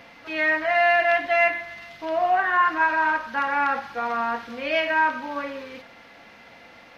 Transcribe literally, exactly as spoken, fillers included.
Jelöltek, hol maradt darabkat, még a bújt.